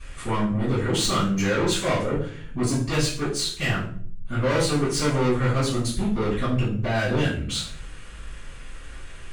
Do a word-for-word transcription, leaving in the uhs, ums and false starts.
formal that her son, Gerald's father, was a desperate scamp, and also that several of her husband's people had come to bad ends.